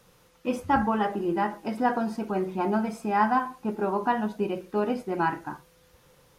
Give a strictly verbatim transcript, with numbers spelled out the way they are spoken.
Esta volatilidad es la consecuencia no deseada que provocan los directores de marca.